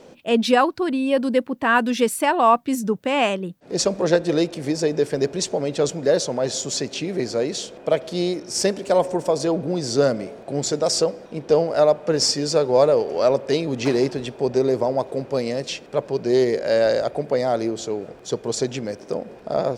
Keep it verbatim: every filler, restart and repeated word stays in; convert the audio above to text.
é de autoria do deputado Gessé Lopes, do P L. Esse é um projeto de lei que visa aí defender principalmente as mulheres, são mais suscetíveis a isso, para que sempre que ela for fazer algum exame com sedação, então ela precisa agora, ela tem o direito de poder levar um acompanhante para poder é, acompanhar ali o seu, seu procedimento. Então, a